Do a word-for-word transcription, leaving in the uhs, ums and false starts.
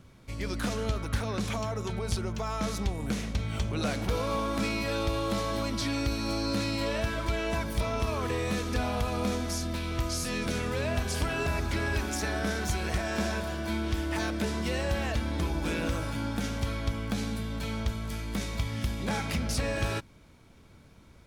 You're the color of the colored part of the Wizard of Oz movie. We're like Romeo and Juliet. We're like forty dogs. Cigarettes were like good times that haven't happened yet, but will. And I can tell